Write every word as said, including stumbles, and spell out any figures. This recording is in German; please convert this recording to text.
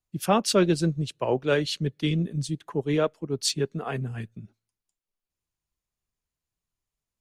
Die Fahrzeuge sind nicht baugleich mit den in Südkorea produzierten Einheiten.